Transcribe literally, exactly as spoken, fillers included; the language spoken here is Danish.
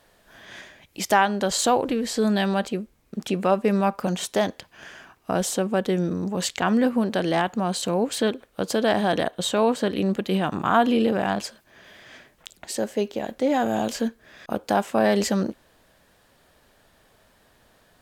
I starten der sov de ved siden af mig, de, de var ved mig konstant. Og så var det vores gamle hund, der lærte mig at sove selv. Og så da jeg havde lært at sove selv inde på det her meget lille værelse, så fik jeg det her værelse. Og der får jeg ligesom